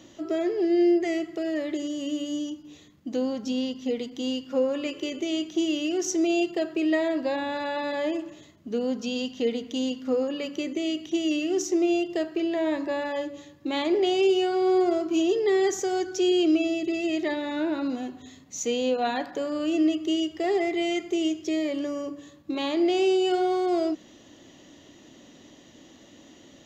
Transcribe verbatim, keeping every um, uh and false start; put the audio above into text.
बंद पड़ी। दूजी खिड़की खोल के देखी उसमें कपिला गाय। दूजी खिड़की खोल के देखी उसमें कपिला गाय। मैंने यूं भी न सोची मेरे राम, सेवा तो इनकी करती चलूं। मैंने यूं